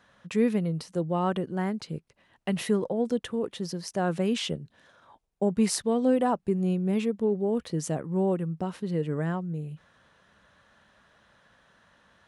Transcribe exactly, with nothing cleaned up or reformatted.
driven into the wild Atlantic and feel all the tortures of starvation, or be swallowed up in the immeasurable waters that roared and buffeted around me.